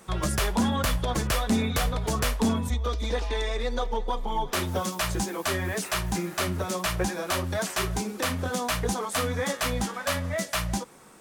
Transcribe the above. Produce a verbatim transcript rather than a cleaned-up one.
Más que bonito me estoy anillando por rinconcito, te iré queriendo poco a poquito. Si así lo quieres, inténtalo, vete de norte a sur, inténtalo, que solo soy de ti, no me dejes.